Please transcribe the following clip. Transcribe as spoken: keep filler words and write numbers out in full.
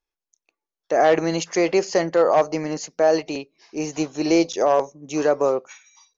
The administrative centre of the municipality is the village of Juraburg.